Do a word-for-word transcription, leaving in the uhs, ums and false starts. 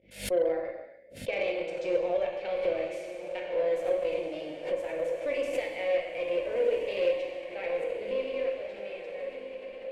for getting to do all that calculus that was awaiting me, because I was pretty set at, at an early age that I was linear